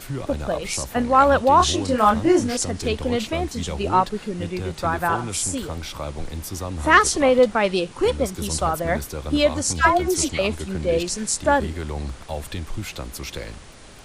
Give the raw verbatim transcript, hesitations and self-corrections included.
the place, and while at Washington on business had taken advantage of the opportunity to drive out and see it. Fascinated by the equipment he saw there, he had decided to stay a few days and study.